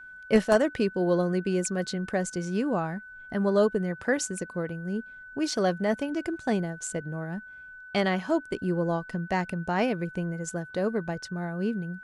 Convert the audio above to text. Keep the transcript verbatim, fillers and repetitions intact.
If other people will only be as much impressed as you are, and will open their purses accordingly, we shall have nothing to complain of," said Nora, "and I hope that you will all come back and buy everything that is left over by tomorrow evening."